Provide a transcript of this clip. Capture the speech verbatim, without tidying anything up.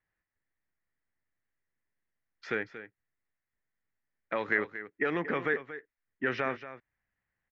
Sim, é horrível. Eu nunca vi. Eu já